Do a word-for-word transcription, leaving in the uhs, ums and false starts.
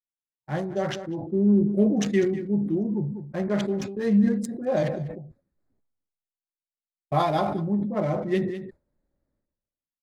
Aí gastou com combustível, com tudo, aí gastou uns três mil e vinte e cinco reais. Barato, muito barato. E a gente